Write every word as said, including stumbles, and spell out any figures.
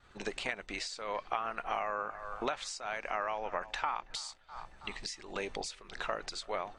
the canopy. So on our left side are all of our tops. You can see the labels from the cards as well.